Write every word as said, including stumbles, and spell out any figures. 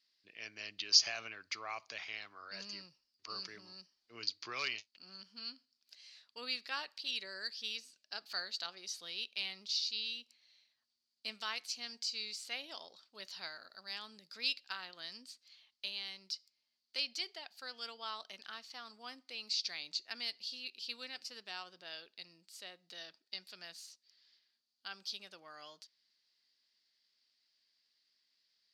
and then just having her drop the hammer at mm, the appropriate mm-hmm. moment. It was brilliant. Mm-hmm. Well, we've got Peter. He's up first, obviously, and she invites him to sail with her around the Greek islands, and they did that for a little while, and I found one thing strange. I mean, he, he went up to the bow of the boat and said the infamous, "I'm king of the world."